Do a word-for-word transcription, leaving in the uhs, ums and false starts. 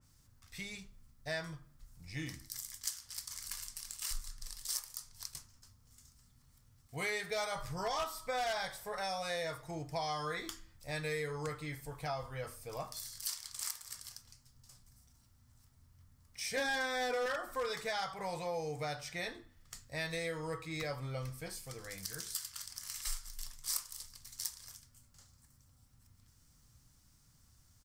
P M G. We've got a prospect for L A of Kupari and a rookie for Calgary of Phillips. Cheddar for the Capitals, Ovechkin, and a rookie of Lundqvist for the Rangers.